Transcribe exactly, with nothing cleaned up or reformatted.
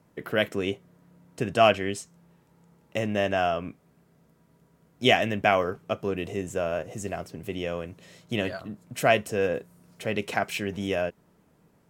correctly to the Dodgers. And then, um, yeah, and then Bauer uploaded his uh, his announcement video and, you know, yeah. tried to tried to capture the uh,